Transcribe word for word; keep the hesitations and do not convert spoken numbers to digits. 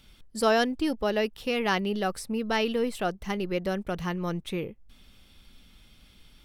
জয়ন্তী উপলক্ষে ৰাণী লক্ষ্মীবাঈলৈ শ্ৰদ্ধা নিবেদন প্ৰধানমন্ত্ৰীৰ